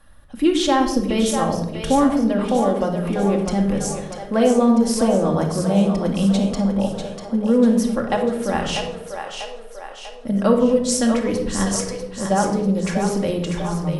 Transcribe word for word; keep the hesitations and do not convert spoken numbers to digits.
A few shafts of basalt, torn from their hold by the fury of tempest, lay along the soil like remains of an ancient temple, in ruins forever fresh, and over which centuries passed without leaving a trace of age upon them.